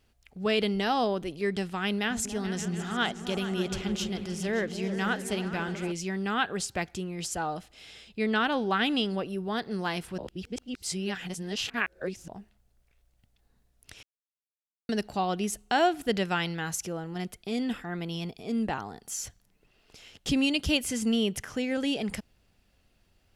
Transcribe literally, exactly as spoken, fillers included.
way to know that your divine masculine is not getting the attention it deserves. You're not setting boundaries. You're not respecting yourself. You're not aligning what you want in life with the qualities of the divine masculine when it's in harmony and in balance. Communicates his needs clearly and